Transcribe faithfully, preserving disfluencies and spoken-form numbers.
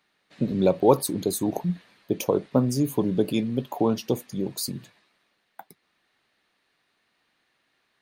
Um im Labor zu untersuchen, betäubt man sie vorübergehend mit Kohlenstoffdioxid.